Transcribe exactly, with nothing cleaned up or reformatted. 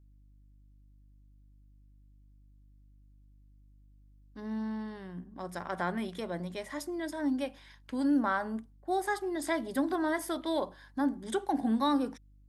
음, 맞아. 아, 나는 이게 만약에 사십 년 사는 게 돈 많고 사십 년 살기 이 정도만 했어도 난 무조건 건강하게